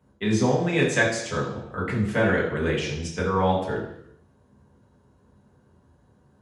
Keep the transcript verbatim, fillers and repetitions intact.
It is only its external or confederate relations that are altered.